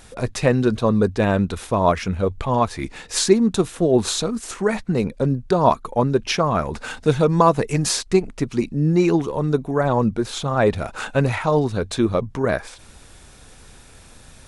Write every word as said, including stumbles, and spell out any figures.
attendant on Madame Defarge and her party, seemed to fall so threatening and dark on the child that her mother instinctively kneeled on the ground beside her and held her to her breast.